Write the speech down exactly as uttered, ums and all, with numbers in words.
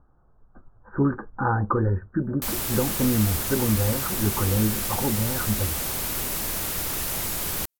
Soult a un collège public d'enseignement secondaire, le collège Robert-Dailly.